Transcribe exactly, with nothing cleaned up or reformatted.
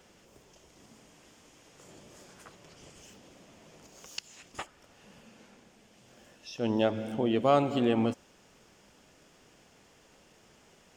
Сьогодні у Євангелії ми